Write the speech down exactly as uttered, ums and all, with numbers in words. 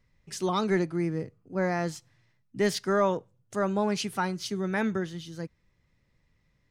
takes longer to grieve it. Whereas this girl, for a moment, she finds, she remembers and she's like,